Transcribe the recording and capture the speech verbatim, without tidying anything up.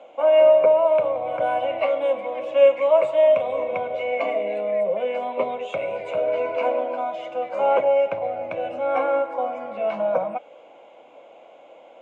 বসে বসে রোমাকে ওই অমর সেই ছবি খালো নষ্ট করে কঞ্জনা কঞ্জনা।